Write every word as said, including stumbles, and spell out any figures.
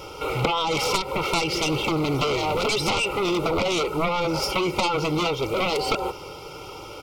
by sacrificing human beings. Yeah, exactly the way it was three thousand years ago. Right, so